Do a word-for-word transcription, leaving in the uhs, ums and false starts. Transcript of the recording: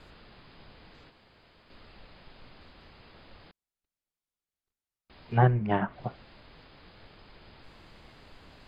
นั่นไง